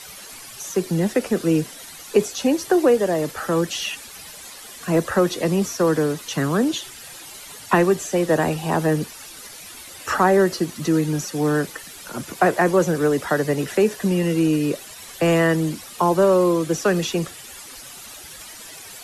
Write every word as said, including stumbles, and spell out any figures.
significantly, it's changed the way that I approach, I approach any sort of challenge. I would say that I haven't, prior to doing this work, I, I wasn't really part of any faith community. And although the sewing machine